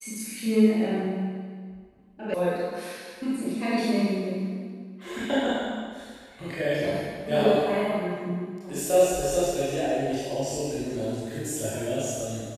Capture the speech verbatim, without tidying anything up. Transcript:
Sieht vielen, ähm Kann ich nennen mit Okay, Die auf ja, Urlaub und heiraten. Ist das ist das bei dir eigentlich auch so, wenn du dann so Künstler hörst, dann